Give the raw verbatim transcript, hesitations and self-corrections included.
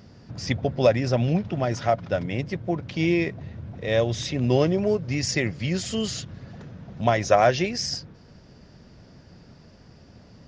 se populariza muito mais rapidamente porque é o sinônimo de serviços mais ágeis,